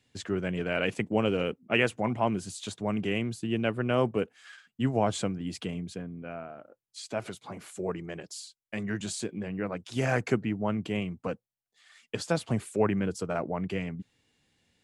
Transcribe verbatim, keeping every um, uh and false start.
disagree with any of that. I think one of the, I guess one problem is it's just one game, so you never know. But you watch some of these games and uh, Steph is playing forty minutes and you're just sitting there and you're like, yeah, it could be one game. But if Steph's playing forty minutes of that one game,